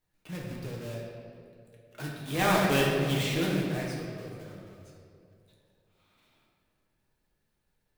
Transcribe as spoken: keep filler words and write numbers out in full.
Can't you do that? Uh, yeah, but you shouldn't. That's what